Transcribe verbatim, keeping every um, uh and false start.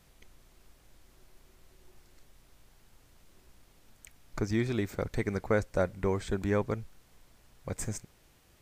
Because usually if I've taken the quest, that door should be open. But since